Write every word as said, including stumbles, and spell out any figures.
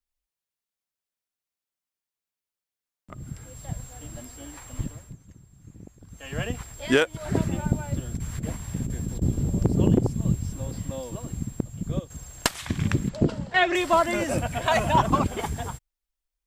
Okay, you ready? Yep. Slowly, slowly, slow, slow. Slowly. Okay, go. Everybody is